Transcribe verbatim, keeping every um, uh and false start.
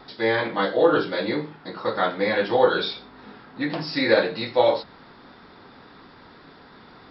Expand my orders menu and click on Manage Orders. You can see that it defaults